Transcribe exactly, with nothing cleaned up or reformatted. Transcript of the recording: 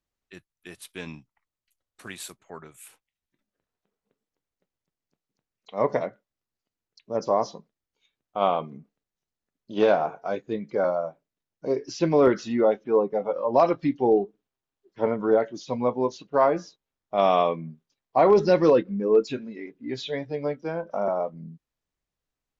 it, it's been pretty supportive. Okay, that's awesome. Um, yeah, I think uh, I- similar to you, I feel like I've a lot of people kind of react with some level of surprise. Um, I was never like militantly atheist or anything like that. Um,